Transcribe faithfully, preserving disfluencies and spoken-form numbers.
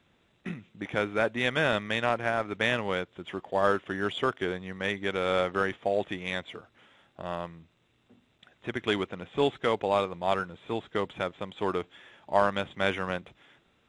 because that D M M may not have the bandwidth that's required for your circuit, and you may get a very faulty answer. Um, typically with an oscilloscope, a lot of the modern oscilloscopes have some sort of R M S measurement